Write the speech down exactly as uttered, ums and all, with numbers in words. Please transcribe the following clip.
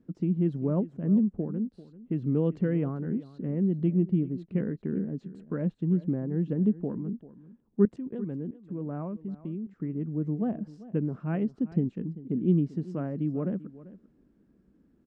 let's see, his wealth and importance, his military honors, and the dignity of his character as expressed in his manners and deportment, were too eminent to allow of his being treated with less than the highest attention in any society whatever.